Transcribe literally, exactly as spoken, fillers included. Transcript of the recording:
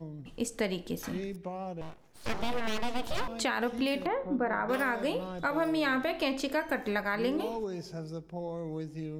इस तरीके से। हमारे देखिए चारों प्लेट है बराबर आ गई। अब हम यहाँ पे कैंची का कट लगा लेंगे।